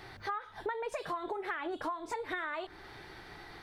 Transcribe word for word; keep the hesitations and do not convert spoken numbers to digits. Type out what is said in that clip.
ฮะมันไม่ใช่ของคุณหายนี่ของฉันหาย